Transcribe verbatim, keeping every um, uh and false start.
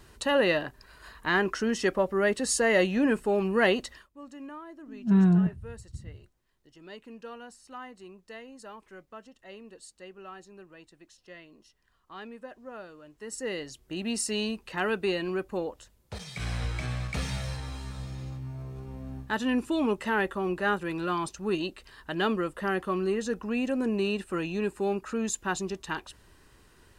Telia. And cruise ship operators say a uniform rate will deny the region's mm. diversity. The Jamaican dollar sliding days after a budget aimed at stabilising the rate of exchange. I'm Yvette Rowe, and this is B B C Caribbean Report. At an informal CARICOM gathering last week, a number of CARICOM leaders agreed on the need for a uniform cruise passenger tax.